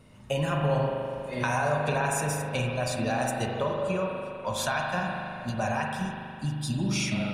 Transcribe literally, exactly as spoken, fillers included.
En Japón, ha dado clases en las ciudades de Tokio, Osaka, Ibaraki y Kyushu.